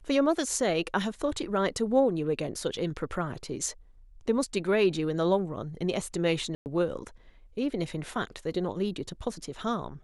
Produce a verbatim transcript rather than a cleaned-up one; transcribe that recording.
For your mother's sake, I have thought it right to warn you against such improprieties. They must degrade you in the long run, in the estimation of the world, even if in fact they do not lead you to positive harm.